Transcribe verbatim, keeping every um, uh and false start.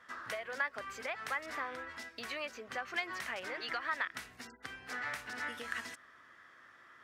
메로나 거치대 완성. 이 중에 진짜 프렌치 파이는 이거 하나. 이게 가